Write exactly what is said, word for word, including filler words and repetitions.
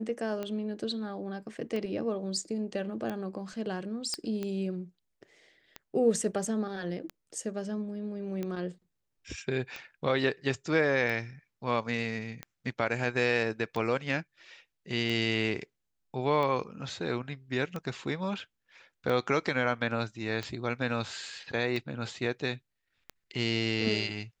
cada dos minutos en alguna cafetería o algún sitio interno para no congelarnos y uh, se pasa mal, ¿eh? Se pasa muy, muy, muy mal. Sí. Bueno, yo, yo estuve, bueno, mi, mi pareja es de, de Polonia y hubo, no sé, un invierno que fuimos, pero creo que no eran menos diez, igual menos seis, menos siete. Mm, Y,